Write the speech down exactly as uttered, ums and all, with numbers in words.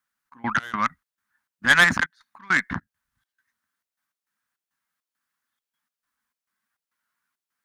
screwdriver. Then I said, screw it.